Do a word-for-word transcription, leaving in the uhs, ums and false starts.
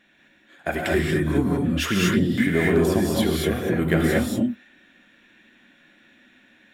Avec les jets d'eau, Chouini put le redescendre sur terre, le garçon